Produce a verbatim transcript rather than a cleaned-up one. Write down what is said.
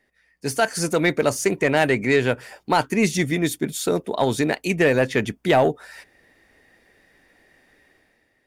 Destaca-se também pela centenária Igreja Matriz Divino Espírito Santo, a usina hidrelétrica de Piau,